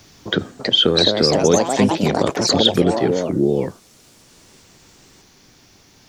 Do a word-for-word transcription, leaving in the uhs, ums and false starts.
so as to avoid thinking about the possibility of war.